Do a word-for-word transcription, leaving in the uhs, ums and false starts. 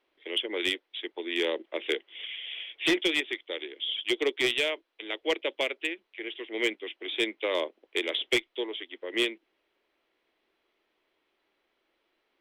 que no sea Madrid, se podía hacer. ciento diez hectáreas. Yo creo que ya en la cuarta parte, que en estos momentos presenta el aspecto, los equipamientos,